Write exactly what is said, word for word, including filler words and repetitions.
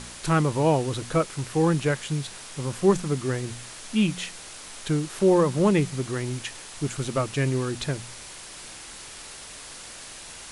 time of all was a cut from four injections of a fourth of a grain each to four of one-eighth of a grain each, which was about January tenth.